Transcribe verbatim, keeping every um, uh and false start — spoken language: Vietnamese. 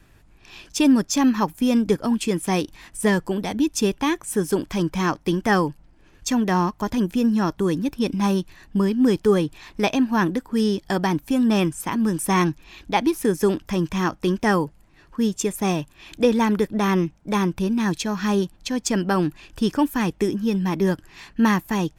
Trên một trăm học viên được ông truyền dạy giờ cũng đã biết chế tác, sử dụng thành thạo tính tàu. Trong đó có thành viên nhỏ tuổi nhất hiện nay, mới mười tuổi, là em Hoàng Đức Huy ở bản Phiêng Nèn, xã Mường Giàng, đã biết sử dụng thành thạo tính tàu. Huy chia sẻ, để làm được đàn, đàn thế nào cho hay, cho trầm bổng thì không phải tự nhiên mà được, mà phải